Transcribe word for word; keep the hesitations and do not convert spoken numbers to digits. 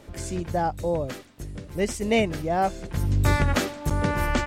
dot org. Listen in, y'all.